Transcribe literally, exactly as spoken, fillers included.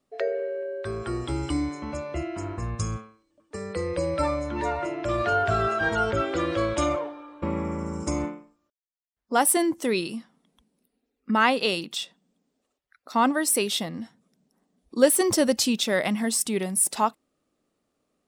Lesson three. My age. Conversation. Listen to the teacher and her students talk.